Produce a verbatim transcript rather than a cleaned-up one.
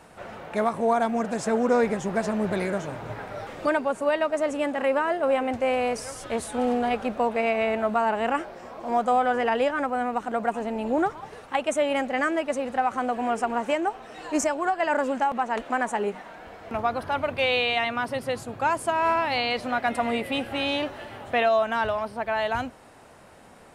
que va a jugar a muerte seguro y que en su casa es muy peligroso. Bueno, Pozuelo, que es el siguiente rival, obviamente es, es un equipo que nos va a dar guerra, como todos los de la liga, no podemos bajar los brazos en ninguno. Hay que seguir entrenando, hay que seguir trabajando como lo estamos haciendo y seguro que los resultados van a salir. Nos va a costar porque además es en su casa, es una cancha muy difícil, pero nada, lo vamos a sacar adelante.